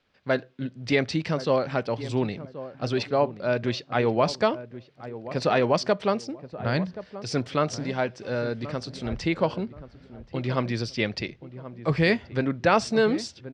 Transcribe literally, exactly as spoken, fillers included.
Weil D M T kannst du halt auch so nehmen. Also ich glaube, äh, durch Ayahuasca, kennst du Ayahuasca-Pflanzen? Nein. Das sind Pflanzen, die halt, äh, die kannst du zu einem Tee kochen und die haben dieses D M T. Okay. Wenn du das nimmst